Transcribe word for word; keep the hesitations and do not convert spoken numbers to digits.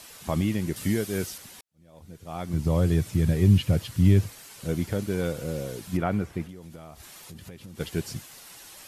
familiengeführt ist und ja auch eine tragende Säule jetzt hier in der Innenstadt spielt. Wie könnte die Landesregierung da entsprechend unterstützen?